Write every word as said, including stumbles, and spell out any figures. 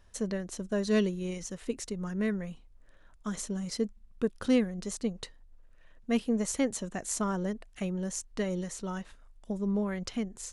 Incidents of those early years are fixed in my memory, isolated but clear and distinct, making the sense of that silent, aimless, dayless life all the more intense.